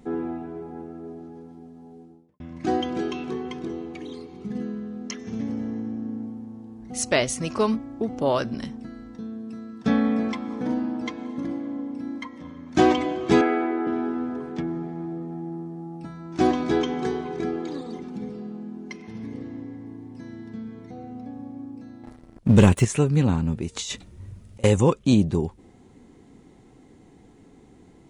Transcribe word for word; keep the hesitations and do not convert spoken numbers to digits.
S pesnikom u podne. Bratislav Milanović. Evo idu.